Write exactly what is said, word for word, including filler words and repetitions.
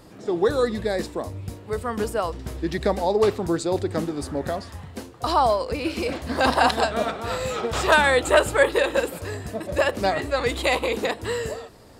So where are you guys from? We're from Brazil. Did you come all the way from Brazil to come to the smokehouse? Oh, we... Sure, just for this. That's the reason we came.